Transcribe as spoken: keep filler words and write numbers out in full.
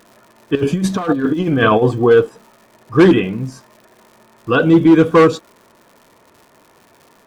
if you start your emails with, "Greetings, let me be the first